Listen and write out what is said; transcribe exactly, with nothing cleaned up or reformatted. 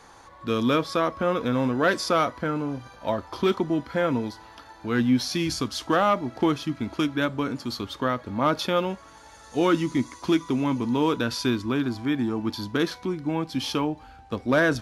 the left side panel, and on the right side panel are clickable panels where you see subscribe. Of course, you can click that button to subscribe to my channel, or you can click the one below it that says latest video, which is basically going to show the last